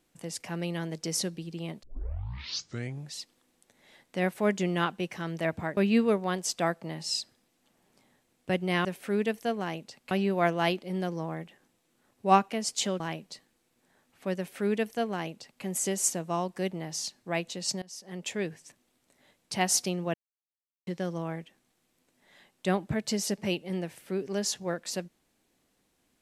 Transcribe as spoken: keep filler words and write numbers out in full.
is coming on the disobedient things. Therefore do not become their part. For you were once darkness, but now the fruit of the light. Now you are light in the Lord. Walk as children of light. For the fruit of the light consists of all goodness, righteousness, and truth, testing what is to the Lord. Don't participate in the fruitless works of